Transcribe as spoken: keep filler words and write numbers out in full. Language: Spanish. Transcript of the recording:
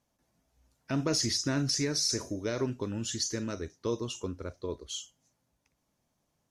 Ambas instancias se jugaron con un sistema de todos contra todos.